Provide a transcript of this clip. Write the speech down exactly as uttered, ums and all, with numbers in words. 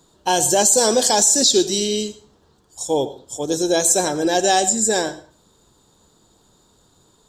از دست همه خسته شدی؟ خب خودتو دست همه نده عزیزم.